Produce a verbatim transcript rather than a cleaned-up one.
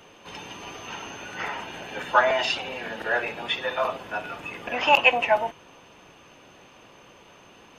The friend, she didn't even barely knew. She didn't know nothing of you. You can't get in trouble.